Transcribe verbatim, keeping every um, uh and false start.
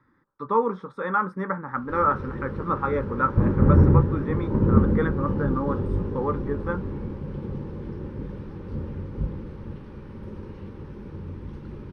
تطور الشخصيه، نعم سنيب احنا حبيناه عشان احنا اكتشفنا الحقيقه كلها في الاخر، بس برضه جيمي انا بتكلم في نقطه ان هو شخصيته اتطورت جدا.